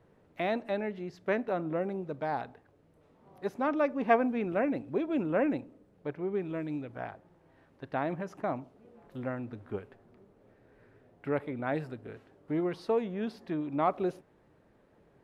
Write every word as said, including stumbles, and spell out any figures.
and energy spent on learning the bad. It's not like we haven't been learning. We've been learning, but we've been learning the bad. The time has come to learn the good, to recognize the good. We were so used to not listening.